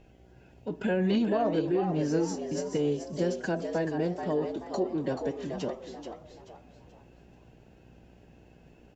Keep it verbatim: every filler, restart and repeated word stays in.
Apparently, one of the main reasons is they just can't find manpower to cope with their petty jobs.